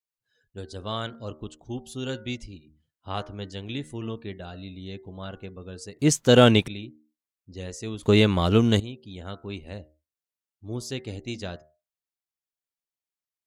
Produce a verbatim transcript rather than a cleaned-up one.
نوجوان اور کچھ خوبصورت بھی تھی، ہاتھ میں جنگلی پھولوں کی ڈالی لیے کمار کے بغل سے اس طرح نکلی جیسے اس کو یہ معلوم نہیں کہ یہاں کوئی ہے، منہ سے کہتی جاتی